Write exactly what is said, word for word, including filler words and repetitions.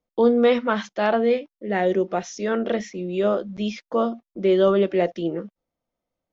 Un mes más tarde, la agrupación recibió disco de doble platino.